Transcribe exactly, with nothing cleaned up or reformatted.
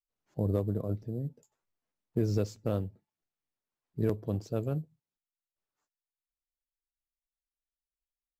for W ultimate is the span zero point seven